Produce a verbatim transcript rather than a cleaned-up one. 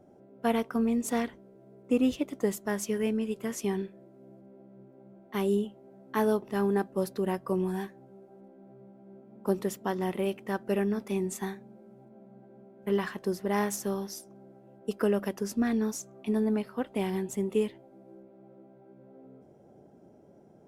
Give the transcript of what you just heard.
Para comenzar, dirígete a tu espacio de meditación. Ahí, adopta una postura cómoda, con tu espalda recta pero no tensa. Relaja tus brazos y coloca tus manos en donde mejor te hagan sentir.